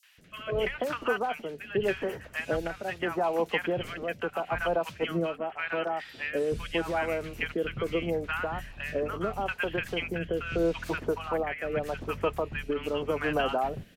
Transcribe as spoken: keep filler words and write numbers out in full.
Ciężko zacząć. Tyle się naprawdę działo. Po pierwsze właśnie ta afera spodniowa, afera z podziałem pierwszego miejsca. No a przede wszystkim też sukces Polaka Jana Krzysztofa, brązowy medal.